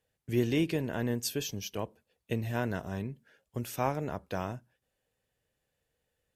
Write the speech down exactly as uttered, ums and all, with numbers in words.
Wir legen einen Zwischenstopp in Herne ein und fahren ab da